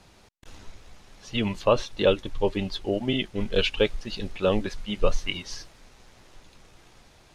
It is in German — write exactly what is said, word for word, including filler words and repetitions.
Sie umfasst die alte Provinz Omi und erstreckt sich entlang des Biwa-Sees.